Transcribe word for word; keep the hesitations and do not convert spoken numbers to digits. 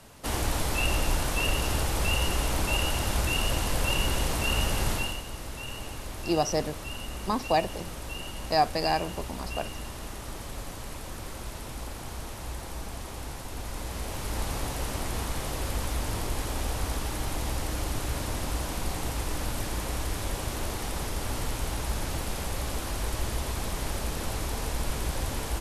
Y va a ser más fuerte. Le va a pegar un poco más fuerte.